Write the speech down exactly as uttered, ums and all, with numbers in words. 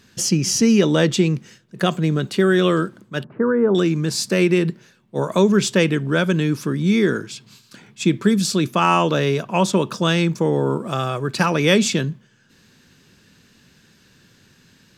S E C alleging the company material, materially misstated or overstated revenue for years. She had previously filed a also a claim for uh, retaliation